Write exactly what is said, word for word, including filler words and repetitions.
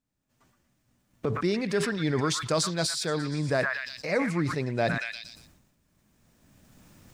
But being a different universe doesn't necessarily mean that everything in that